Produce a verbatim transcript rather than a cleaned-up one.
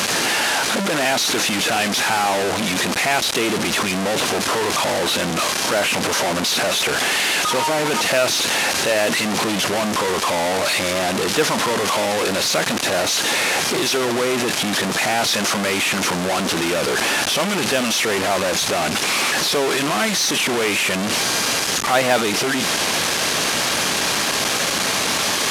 I've been asked a few times how you can pass data between multiple protocols in a rational performance tester. So if I have a test that includes one protocol and a different protocol in a second test, is there a way that you can pass information from one to the other? So I'm going to demonstrate how that's done. So in my situation, I have a thirty